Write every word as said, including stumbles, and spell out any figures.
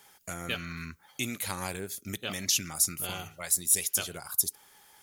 ähm, ja. in Cardiff mit ja. Menschenmassen von, ja. weiß nicht, sechzig ja. oder achtzig.